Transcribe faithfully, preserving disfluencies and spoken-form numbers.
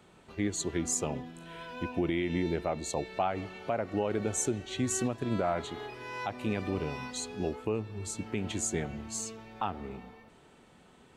ressurreição, e por ele levados ao Pai, para a glória da Santíssima Trindade, a quem adoramos, louvamos e bendizemos. Amém.